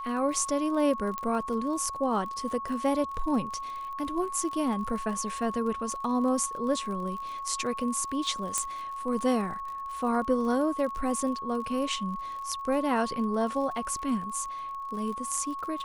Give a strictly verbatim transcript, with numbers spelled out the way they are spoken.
Our steady labor brought the little squad to the coveted point, and once again Professor Featherwit was almost literally stricken speechless, for there, far below their present location, spread out in level expanse, lay the secret